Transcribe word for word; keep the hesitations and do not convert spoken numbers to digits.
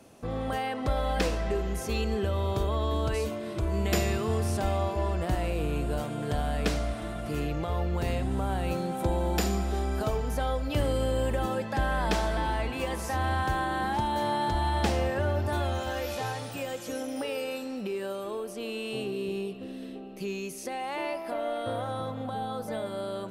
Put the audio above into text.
Em ơi đừng xin lỗi, nếu sau này gặp lại thì mong em hạnh phúc, không giống như đôi ta lại lìa xa. Nếu thời gian kia chứng minh điều gì thì sẽ không bao giờ